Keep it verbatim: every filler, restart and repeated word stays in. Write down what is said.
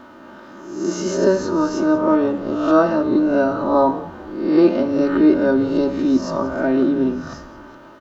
The sisters were Singaporean and enjoyed helping their mom bake and decorate their weekend treats on Friday evenings.